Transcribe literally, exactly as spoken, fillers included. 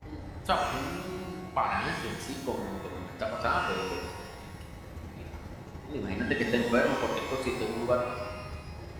Ciao, parecchio, sì, con, con WhatsApp, WhatsApp e- imagínate que esté enfermo, cualquier cosita, un lugar